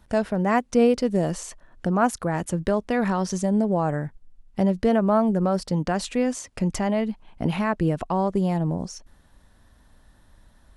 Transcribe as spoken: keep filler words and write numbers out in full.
though from that day to this the muskrats have built their houses in the water, and have been among the most industrious, contented, and happy of all the animals.